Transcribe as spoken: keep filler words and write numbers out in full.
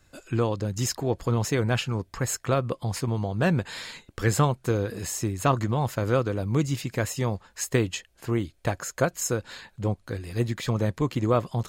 lors d'un discours prononcé au National Press Club en ce moment même, présente ses arguments en faveur de la modification Stage trois Tax Cuts, donc les réductions d'impôts qui doivent entraîner